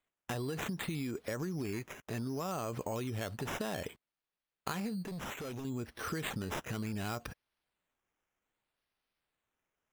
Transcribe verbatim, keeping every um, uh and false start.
I listen to you every week and love all you have to say. I have been struggling with Christmas coming up